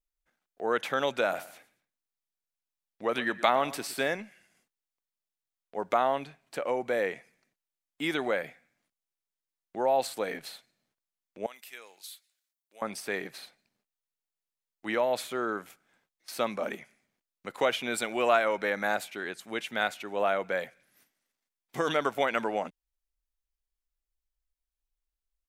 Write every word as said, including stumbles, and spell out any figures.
or eternal death. Whether you're bound to sin or bound to obey, either way, we're all slaves. One kills, one saves. We all serve somebody. The question isn't, will I obey a master? It's, which master will I obey? But remember point number one.